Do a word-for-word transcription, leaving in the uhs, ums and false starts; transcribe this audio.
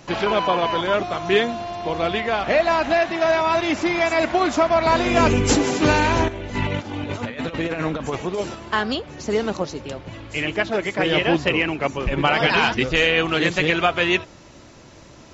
Para pelear también por la Liga. El Atlético de Madrid sigue en el pulso por la Liga. ¿Te lo pidieran en un campo de fútbol? A mí sería el mejor sitio. En el caso de que cayera, sería en un campo de fútbol. En Maracaná. Dice un oyente sí, sí. que él va a pedir